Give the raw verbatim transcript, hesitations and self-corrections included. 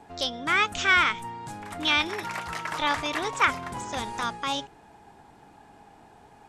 เก่งมากค่ะงั้นเราไปรู้จักส่วนต่อไป